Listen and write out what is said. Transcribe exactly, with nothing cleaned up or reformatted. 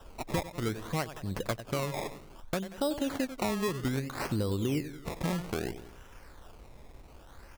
properly frightened at first, and felt as if I were being slowly stifled.